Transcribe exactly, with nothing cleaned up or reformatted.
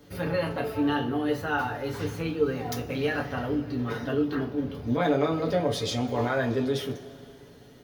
Ferrer hasta el final, ¿no? Esa, ese sello de, de pelear hasta, la última, hasta el último punto. Bueno, no, no tengo obsesión por nada, intento disfrutar.